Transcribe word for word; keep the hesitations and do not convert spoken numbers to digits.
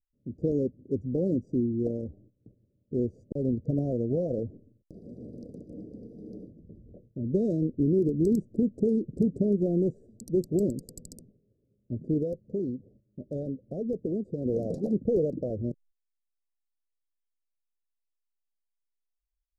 until it, its buoyancy uh, is starting to come out of the water. And then you need at least two cle two turns on this this winch and through that cleat. And I get the winch handle out. You can pull it up by hand.